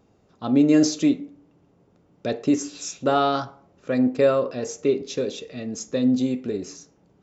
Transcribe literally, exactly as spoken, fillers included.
Armenian Street, Bethesda Frankel Estate Church and Stangee Place